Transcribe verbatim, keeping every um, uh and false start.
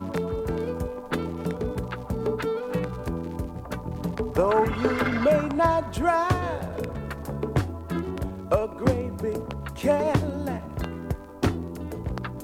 Though you may not drive a great big Cadillac,